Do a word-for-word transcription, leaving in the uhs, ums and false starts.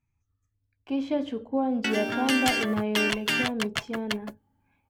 Kisha chukua njia panda inayoelekea Mityana.